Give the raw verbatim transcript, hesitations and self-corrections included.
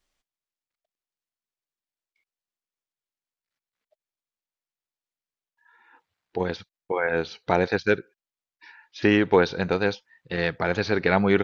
Pues, pues parece ser, sí, pues entonces eh, parece ser que era muy